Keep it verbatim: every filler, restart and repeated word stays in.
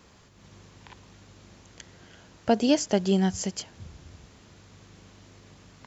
подъезд одиннадцать